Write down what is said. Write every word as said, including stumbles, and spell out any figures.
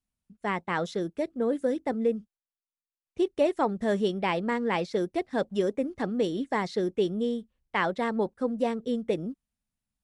và tạo sự kết nối với tâm linh. Thiết kế phòng thờ hiện đại mang lại sự kết hợp giữa tính thẩm mỹ và sự tiện nghi, tạo ra một không gian yên tĩnh.